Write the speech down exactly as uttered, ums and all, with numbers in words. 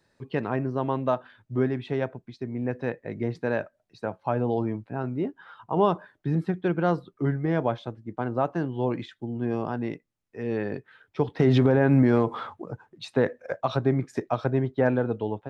aynı zamanda böyle bir şey yapıp işte millete, gençlere işte faydalı olayım falan diye. Ama bizim sektör biraz ölmeye başladı gibi. Hani zaten zor iş bulunuyor. Hani e, çok tecrübelenmiyor. İşte akademik akademik yerlerde dolu falan.